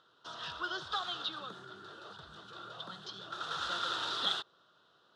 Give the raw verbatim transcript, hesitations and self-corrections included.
with a stunning duo. twenty-seven seconds.